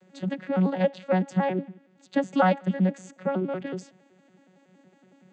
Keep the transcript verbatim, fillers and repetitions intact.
to the kernel edge runtime. It's just like the Linux kernel modus.